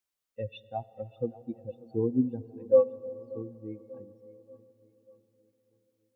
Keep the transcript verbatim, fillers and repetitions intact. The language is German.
Er starb an Komplikationen nach einer Operation wegen eines